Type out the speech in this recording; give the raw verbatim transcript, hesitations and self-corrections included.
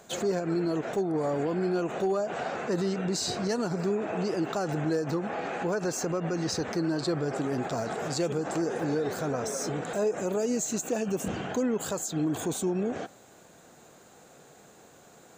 فيها من القوة ومن القوى اللي باش ينهضوا لإنقاذ بلادهم، وهذا السبب اللي شكلنا جبهة الإنقاذ، جبهة الخلاص. الرئيس يستهدف كل خصم من خصومه